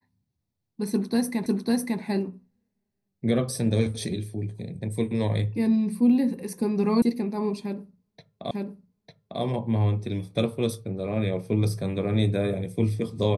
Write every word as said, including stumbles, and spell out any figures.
بس البطاطس كان البطاطس كان حلو. جربت سندوتش ايه الفول؟ كان كان فول نوع ايه؟ كان فول اسكندراني كتير، كان طعمه مش حلو. اه. حلو. آه، ما ما هو انت المختلف فول اسكندراني او الفول الاسكندراني ده يعني فول فيه خضار.